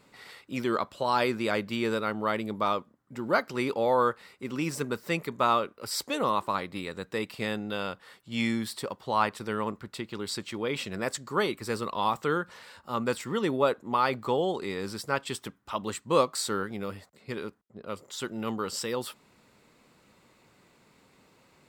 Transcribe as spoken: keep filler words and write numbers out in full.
either apply the idea that I'm writing about directly, or it leads them to think about a spin-off idea that they can uh, use to apply to their own particular situation. And that's great, because as an author, um, that's really what my goal is. It's not just to publish books or, you know, hit a, a certain number of sales